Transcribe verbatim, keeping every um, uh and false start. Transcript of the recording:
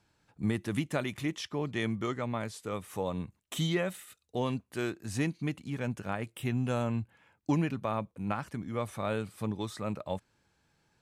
mit Vitali Klitschko, dem Bürgermeister von Kiew, und äh, sind mit ihren drei Kindern unmittelbar nach dem Überfall von Russland auf